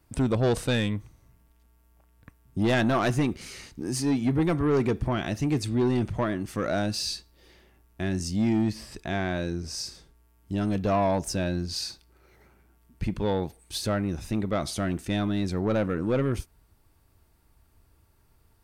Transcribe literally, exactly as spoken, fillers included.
through the whole thing. Yeah, no, I think so you bring up a really good point. I think it's really important for us as youth, as young adults, as people starting to think about starting families or whatever, whatever